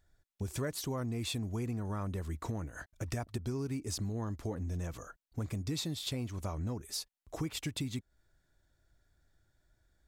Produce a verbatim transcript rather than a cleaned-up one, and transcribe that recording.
With threats to our nation waiting around every corner, adaptability is more important than ever. When conditions change without notice, quick strategic